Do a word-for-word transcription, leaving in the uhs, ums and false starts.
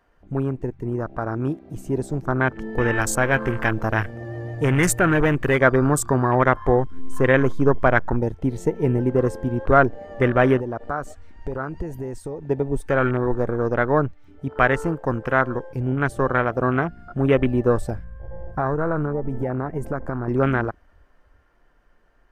muy entretenida para mí y si eres un fanático de la saga te encantará. En esta nueva entrega vemos como ahora Po será elegido para convertirse en el líder espiritual del Valle de la Paz, pero antes de eso debe buscar al nuevo guerrero dragón y parece encontrarlo en una zorra ladrona muy habilidosa. Ahora la nueva villana es la Camaleona, la